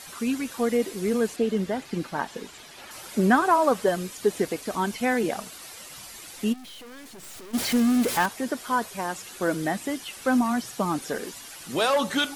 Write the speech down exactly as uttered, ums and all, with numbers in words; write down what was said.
pre-recorded real estate investing classes, not all of them specific to Ontario. Be sure to stay tuned after the podcast for a message from our sponsors. Well, good